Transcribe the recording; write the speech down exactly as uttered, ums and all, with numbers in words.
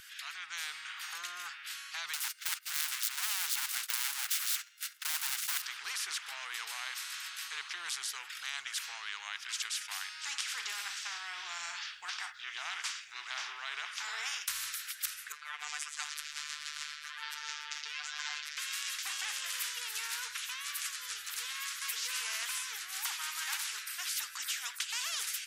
other than her having to pick my nose every day, which is probably affecting Lisa's quality of life, it appears as though Mandy's quality of life is just fine. Thank you for doing a thorough uh, workup. You got it. We'll have her right up for All right. you. Good girl, Mama. Let's go. She is. Mama, thank you. That's so good you're okay.